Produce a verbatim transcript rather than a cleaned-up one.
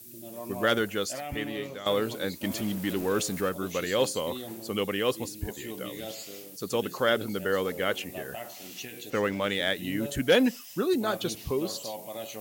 would rather just pay the eight dollars and continue to be the worst and drive everybody else off, so nobody else wants to pay the eight dollars. So it's all the crabs in the barrel that got you here, throwing money at you to then really not just post